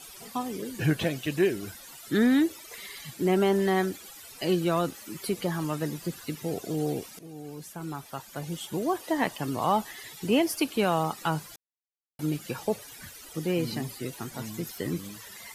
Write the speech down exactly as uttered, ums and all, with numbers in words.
Oj. Hur tänker du? Mm. Nej men eh, jag tycker han var väldigt duktig på att, att sammanfatta hur svårt det här kan vara. Dels tycker jag att mycket hopp och det mm. känns ju fantastiskt mm. fint.